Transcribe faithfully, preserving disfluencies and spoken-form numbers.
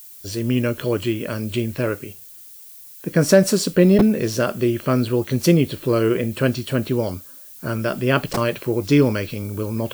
as immuno-oncology and gene therapy. The consensus opinion is that the funds will continue to flow in twenty twenty-one and that the appetite for deal-making will not